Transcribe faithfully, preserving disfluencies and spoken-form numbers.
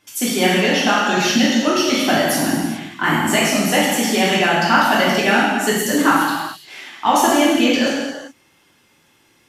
siebzigjährige starb durch Schnitt- und Stichverletzungen. Ein sechsundsechzigjähriger Tatverdächtiger sitzt in Haft. Außerdem geht es